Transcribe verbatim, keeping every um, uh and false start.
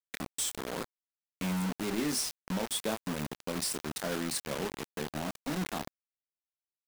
store. And it is most definitely the place that retirees go if they want income.